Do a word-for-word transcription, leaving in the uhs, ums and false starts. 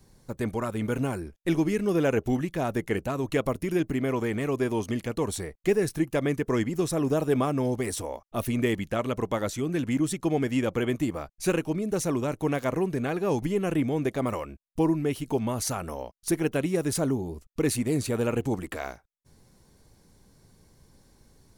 La temporada invernal. El gobierno de la República ha decretado que a partir del primero de enero de dos mil catorce queda estrictamente prohibido saludar de mano o beso. A fin de evitar la propagación del virus y como medida preventiva, se recomienda saludar con agarrón de nalga o bien arrimón de camarón. Por un México más sano. Secretaría de Salud. Presidencia de la República.